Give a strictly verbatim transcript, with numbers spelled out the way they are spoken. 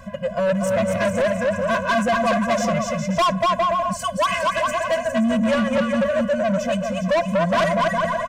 respects as a as a profession. But so what happens is that the media and the country go for